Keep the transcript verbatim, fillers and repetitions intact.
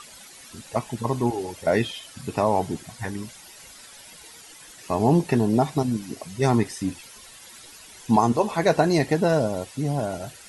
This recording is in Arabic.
التاكو برضه العيش بتاعه بيبقى حلو، فممكن ان احنا نقضيها مكسيكي. ما عندهم حاجة تانية كده فيها